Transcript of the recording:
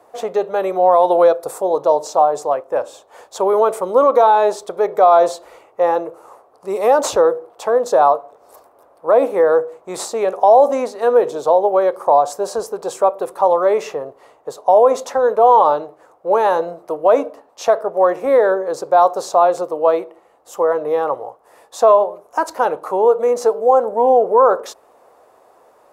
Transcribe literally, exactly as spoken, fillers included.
She did many more all the way up to full adult size like this. So we went from little guys to big guys, and the answer turns out right here, you see in all these images all the way across, this is the disruptive coloration, is always turned on when the white checkerboard here is about the size of the white square in the animal. So that's kind of cool. It means that one rule works